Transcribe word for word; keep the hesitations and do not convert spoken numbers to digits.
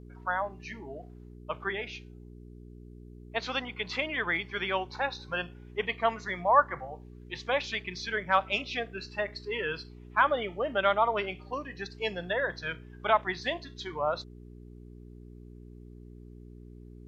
the crown jewel of creation. And so then you continue to read through the Old Testament, and it becomes remarkable, especially considering how ancient this text is, how many women are not only included just in the narrative, but are presented to us